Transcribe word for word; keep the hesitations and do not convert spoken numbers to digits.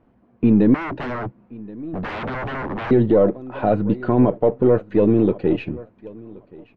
In the meantime, Graveyard has become a popular filming location.